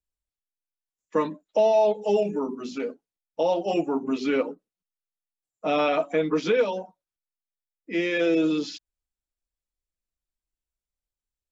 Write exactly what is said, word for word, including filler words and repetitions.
from all over Brazil, all over Brazil. Uh, and Brazil is